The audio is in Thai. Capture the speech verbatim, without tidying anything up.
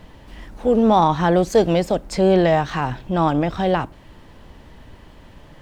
คุณหมอคะรู้สึกไม่สดชื่นเลยอะค่ะนอนไม่ค่อยหลับ